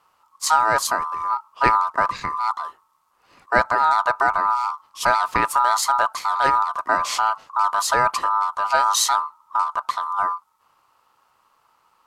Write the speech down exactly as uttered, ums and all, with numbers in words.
七月九日凌晨时，我对你的不乐意是发自内心的体会你的不是，我的消沉，你的任性，你的平庸。